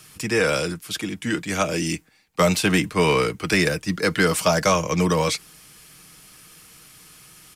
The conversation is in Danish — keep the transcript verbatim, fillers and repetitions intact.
de der forskellige dyr, de har i børne-tv på, på D R, de bliver frækkere, og nu er der også